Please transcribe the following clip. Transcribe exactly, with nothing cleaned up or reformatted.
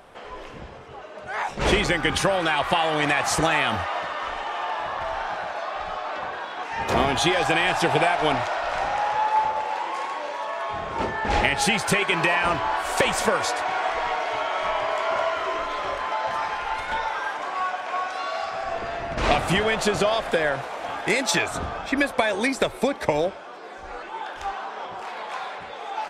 She's in control now following that slam. Oh, and she has an answer for that one. And she's taken down face first. A few inches off there. Inches? She missed by at least a foot, Cole.